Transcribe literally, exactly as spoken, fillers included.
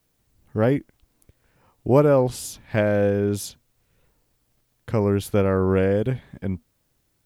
right? What else has colors that are red and